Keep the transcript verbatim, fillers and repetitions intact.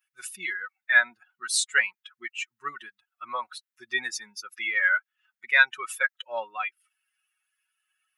The fear and restraint which brooded amongst the denizens of the air began to affect all life.